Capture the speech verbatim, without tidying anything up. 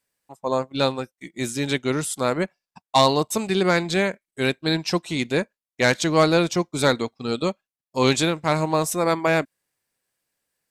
falan filan izleyince görürsün abi. Anlatım dili bence yönetmenin çok iyiydi. Gerçek olaylara da çok güzel dokunuyordu. Oyuncuların performansına ben bayağı